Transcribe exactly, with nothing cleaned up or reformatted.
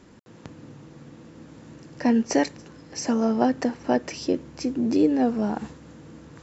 концерт салавата фатхетдинова